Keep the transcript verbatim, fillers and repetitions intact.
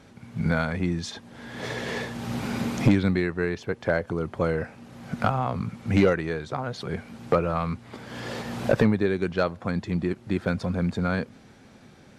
Uh, he's he's going to be a very spectacular player. Um, he already is, honestly. But um, I think we did a good job of playing team de defense on him tonight.